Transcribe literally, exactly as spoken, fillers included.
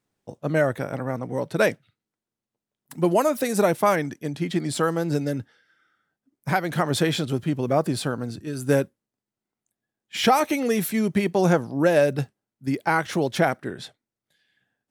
America and around the world today. But one of the things that I find in teaching these sermons and then having conversations with people about these sermons is that shockingly few people have read the actual chapters.